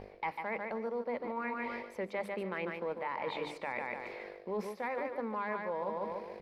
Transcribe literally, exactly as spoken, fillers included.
effort a little bit more, so just be mindful of that as you start. We'll start with the marble